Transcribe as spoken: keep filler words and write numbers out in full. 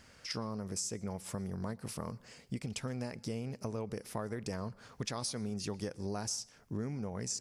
drawn of a signal from your microphone. You can turn that gain a little bit farther down, which also means you'll get less room noise